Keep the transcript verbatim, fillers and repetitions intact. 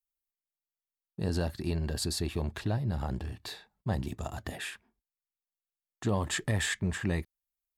Wer sagt Ihnen, dass es sich um kleine handelt, mein lieber Adesh? George Ashton schlägt